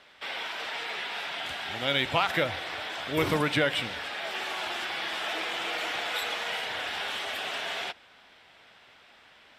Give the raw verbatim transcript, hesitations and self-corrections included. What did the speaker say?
And then Ibaka with the rejection.